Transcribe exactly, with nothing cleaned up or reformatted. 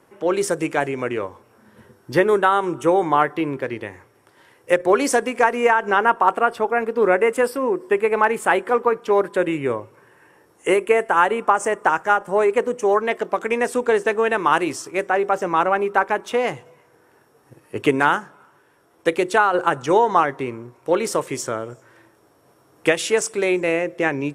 Police અધિકારી મળ્યો જેનું નામ જો માર્ટિન કરીને. એ પોલીસ અધિકારીએ આ નાના પાતળા છોકરાને કીધું, રડે છે શું? તે કે મારી સાયકલ કોઈક ચોર ચરી ગયો. એ કે તારી પાસે તાકાત હોય કે તું ચોરને પકડીને શું કરીશ? તે કે એને મારીશ. એ તારી પાસે મારવાની તાકાત છે? એ કે ના. તો કે ચાલ આ જો માર્ટિન પોલીસ ઓફિસર કેશિયસ ક્લેઈને ત્યાં નીચે